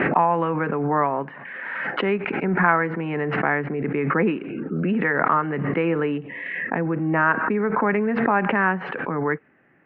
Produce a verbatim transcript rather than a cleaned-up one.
all over the world. Jake empowers me and inspires me to be a great leader on the daily. I would not be recording this podcast or working